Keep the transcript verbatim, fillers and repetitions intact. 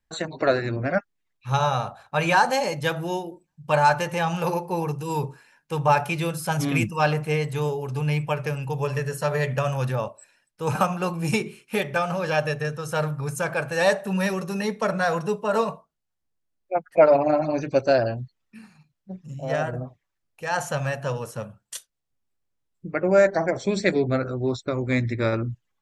से हमको पढ़ाते थे वो, है ना? हाँ, और याद है जब वो पढ़ाते थे हम लोगों को उर्दू, तो बाकी जो संस्कृत हम्म। वाले थे जो उर्दू नहीं पढ़ते उनको बोलते थे सब हेड डाउन हो जाओ। तो हम लोग भी हेड डाउन हो जाते थे, तो सर गुस्सा करते जाए, तुम्हें उर्दू नहीं पढ़ना है, उर्दू पढ़ो। अब पढ़ो, हाँ हाँ, मुझे पता है। हाँ यार, हाँ। क्या समय था वो सब। बट वो है, काफी अफसोस है वो मर, वो उसका हो गया इंतकाल।